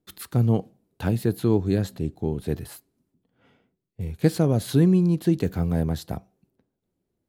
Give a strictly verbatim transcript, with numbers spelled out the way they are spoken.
ふつかの大切を増やしていこうぜです。えー、今朝は睡眠について考えました。